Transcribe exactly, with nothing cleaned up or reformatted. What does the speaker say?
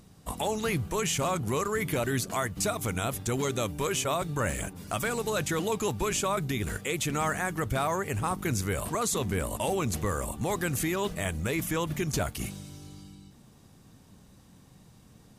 Only Bush Hog rotary cutters are tough enough to wear the Bush Hog brand. Available at your local Bush Hog dealer. H and R Agri-Power in Hopkinsville, Russellville, Owensboro, Morganfield, and Mayfield, Kentucky.